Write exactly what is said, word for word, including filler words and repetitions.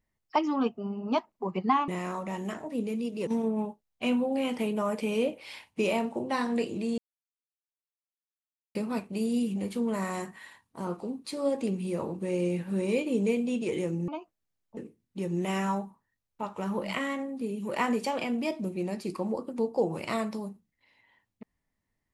khách du lịch nhất của Việt Nam. Nào, Đà Nẵng thì nên đi điểm ừm, em cũng nghe thấy nói thế, vì em cũng đang định đi kế hoạch đi. Nói chung là ờ, cũng chưa tìm hiểu về Huế thì nên đi địa điểm Đấy. điểm nào, hoặc là Hội An thì Hội An thì chắc là em biết, bởi vì nó chỉ có mỗi cái phố cổ Hội An thôi.